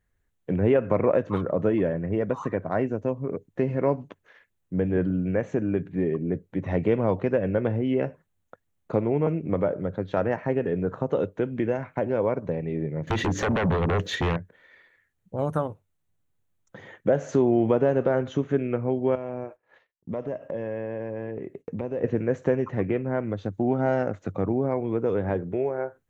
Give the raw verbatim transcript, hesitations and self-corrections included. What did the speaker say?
ان هي اتبرأت من القضيه، يعني هي بس كانت عايزه ته- تهرب من الناس اللي ب... اللي بتهاجمها وكده، انما هي قانونا ما, بق... ما كانش عليها حاجه، لان الخطأ الطبي ده حاجه وارده، يعني ما فيش انسان ما بيغلطش يعني. اه طبعا. بس وبدأنا بقى نشوف ان هو بدأ آه، بدأت الناس تاني تهاجمها، اما شافوها افتكروها وبدأوا يهاجموها.